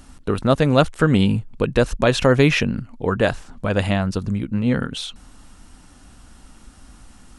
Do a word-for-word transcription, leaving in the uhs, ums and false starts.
There was nothing left for me but death by starvation or death by the hands of the mutineers.